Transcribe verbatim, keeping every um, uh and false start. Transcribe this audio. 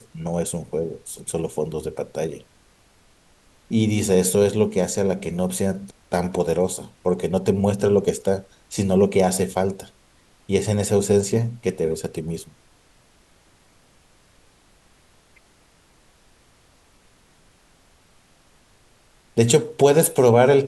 No es un juego, son solo fondos de pantalla. Y dice, eso es lo que hace a la Kenopsia tan poderosa, porque no te muestra lo que está, sino lo que hace falta. Y es en esa ausencia que te ves a ti mismo. De hecho, puedes probar el